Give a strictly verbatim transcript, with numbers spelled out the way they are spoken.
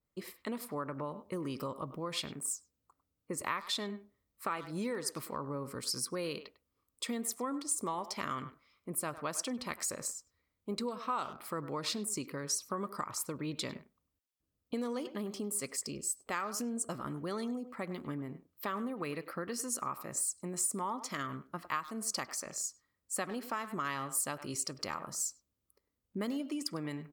safe and affordable illegal abortions. His action, five years before Roe versus Wade, transformed a small town in southwestern Texas into a hub for abortion seekers from across the region. In the late nineteen sixties, thousands of unwillingly pregnant women found their way to Curtis's office in the small town of Athens, Texas, seventy-five miles southeast of Dallas. Many of these women